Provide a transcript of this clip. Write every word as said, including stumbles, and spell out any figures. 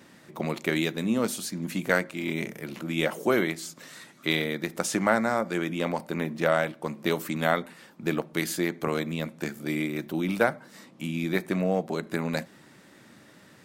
como el que había tenido. Eso significa que el día jueves eh, de esta semana deberíamos tener ya el conteo final de los peces provenientes de Tubilda y de este modo poder tener una